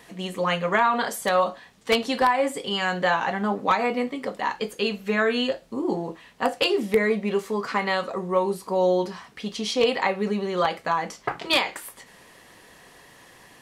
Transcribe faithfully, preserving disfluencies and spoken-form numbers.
these lying around. So thank you guys, and uh, I don't know why I didn't think of that. It's a very, ooh, that's a very beautiful kind of rose gold peachy shade. I really, really like that. Next.